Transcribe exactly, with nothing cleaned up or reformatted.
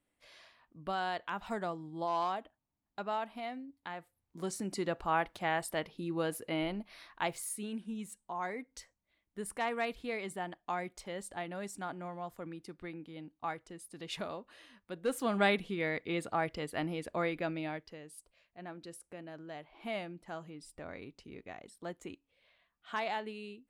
But I've heard a lot about him. I've listened to the podcast that he was in. I've seen his art. This guy right here is an artist. I know it's not normal for me to bring in artists to the show, but this one right here is artist, and he's origami artist. And I'm just gonna let him tell his story to you guys. Let's see. Hi, Ali.